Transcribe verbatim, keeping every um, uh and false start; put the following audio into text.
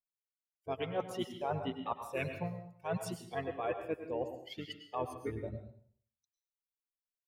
Verringert sich dann die Absenkung, kann sich eine weitere Torfschicht ausbilden.